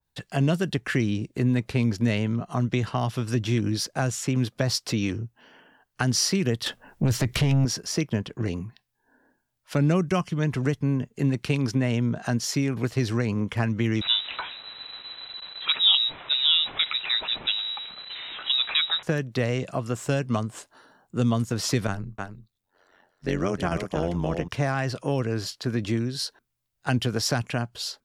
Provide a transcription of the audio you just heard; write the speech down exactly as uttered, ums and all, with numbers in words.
another decree in the king's name on behalf of the Jews as seems best to you, and seal it with the king's signet ring. For no document written in the king's name and sealed with his ring can be re- Third day of the third month, the month of Sivan. They wrote out all Mordecai's orders to the Jews and to the satraps